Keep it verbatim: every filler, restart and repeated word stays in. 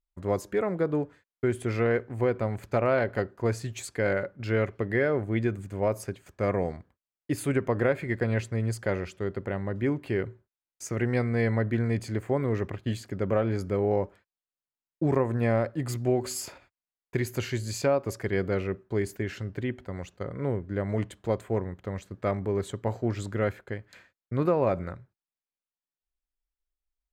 в двадцать первом году. То есть уже в этом вторая, как классическая джей ар пи джи, выйдет в двадцать втором. И судя по графике, конечно, и не скажешь, что это прям мобилки. Современные мобильные телефоны уже практически добрались до уровня Xbox триста шестьдесят, а скорее даже PlayStation три, потому что, ну, для мультиплатформы, потому что там было все похуже с графикой. Ну да ладно.